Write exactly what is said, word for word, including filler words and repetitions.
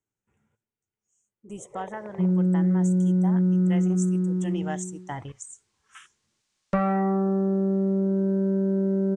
Disposa d'una important mesquita i tres instituts universitaris.